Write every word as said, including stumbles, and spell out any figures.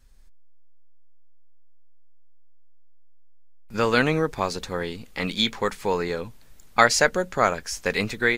The Learning Repository and ePortfolio are separate products that integrate